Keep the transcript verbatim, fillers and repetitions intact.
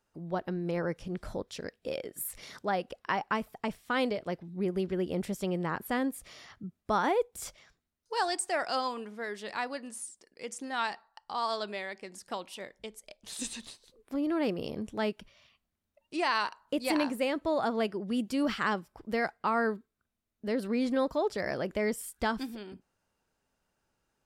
what American culture is. Like, I, I, I find it like really, really interesting in that sense. But well, it's their own version. I wouldn't, it's not all Americans' culture. It's, well, you know what I mean? Like, yeah, it's yeah. an example of like, we do have, there are, there's regional culture. Like there's stuff mm-hmm.